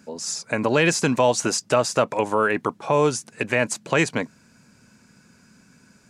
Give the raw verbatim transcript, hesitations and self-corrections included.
And the latest involves this dust-up over a proposed advanced placement